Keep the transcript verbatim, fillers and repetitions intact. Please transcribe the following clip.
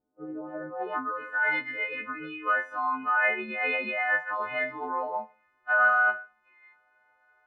I'm really excited today to bring you a song by the Yeah Yeah Yeahs called Heads Will Roll. Uh,